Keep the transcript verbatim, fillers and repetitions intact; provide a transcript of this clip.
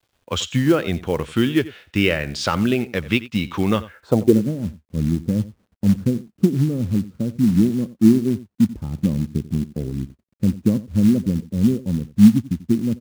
At styre en portefølje, det er en samling af vigtige kunder, som genererer omkring to hundrede og halvtreds millioner euro i partneromsætning årligt. Hans job handler blandt andet om at bygge systemer